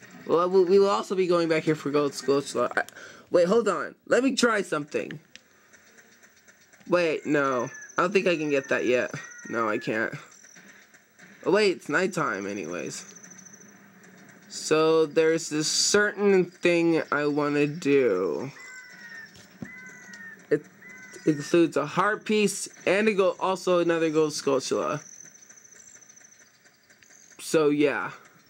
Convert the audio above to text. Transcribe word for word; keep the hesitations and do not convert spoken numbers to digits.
Well, we will also be going back here for gold skull. Wait, hold on. Let me try something. Wait, no. I don't think I can get that yet. No, I can't. Oh, wait, it's nighttime anyways. So, there's this certain thing I want to do. It includes a heart piece and a gold, also another gold sculptula. So, yeah.